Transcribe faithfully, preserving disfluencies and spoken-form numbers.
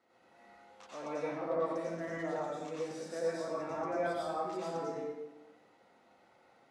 और यहाँ पर ऑप्शन में आप चुनिए सक्सेस और यहाँ पे आप साथ ही साथ